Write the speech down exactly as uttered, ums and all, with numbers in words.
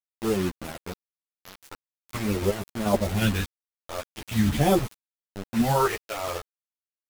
really kind of rationale behind it. Uh, if you have more uh,